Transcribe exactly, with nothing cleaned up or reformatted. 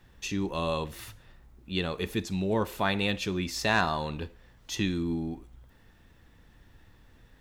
issue of, you know, if it's more financially sound to